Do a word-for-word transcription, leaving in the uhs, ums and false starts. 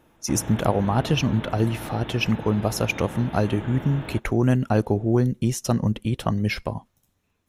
Sie ist mit aromatischen und aliphatischen Kohlenwasserstoffen, Aldehyden, Ketonen, Alkoholen, Estern und Ethern mischbar.